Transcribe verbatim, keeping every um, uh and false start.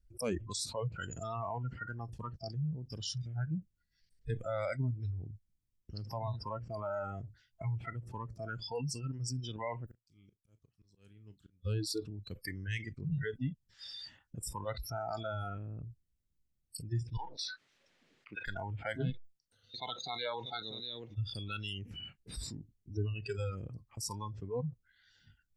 طيب بص هقول لك حاجه، انا اقول لك حاجه انا اتفرجت عليها وانت رشح لي حاجه تبقى اجمد منهم. يعني طبعا اتفرجت على اول حاجه اتفرجت عليها خالص غير مازينجر بقى والحاجات اللي بتاعت واحنا صغيرين وجريندايزر وكابتن ماجد والحاجات دي. اتفرجت على ديث نوت، ده كان اول حاجه اتفرجت عليه اول حاجه، ده خلاني في دماغي كده حصل لها انفجار.